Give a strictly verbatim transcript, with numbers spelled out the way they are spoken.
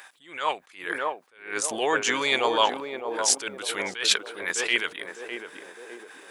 You know, Peter, you know, that it is Lord Julian alone that stood between Bishop and his hate of you.